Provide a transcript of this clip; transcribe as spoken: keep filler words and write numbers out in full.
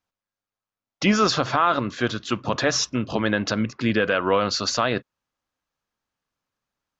Dieses Verfahren führte zu Protesten prominenter Mitglieder der Royal Society.